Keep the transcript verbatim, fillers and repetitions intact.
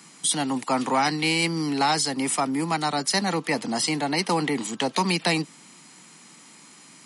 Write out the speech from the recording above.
nanomboka androany milaza ny efa mio manara-tsaina ireo mpiadina sendra anay tao andrenivohitra tao mitainy